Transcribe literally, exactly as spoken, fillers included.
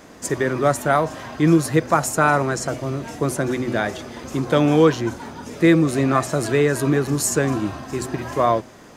Receberam do astral e nos repassaram essa consanguinidade. Então hoje temos em nossas veias o mesmo sangue espiritual.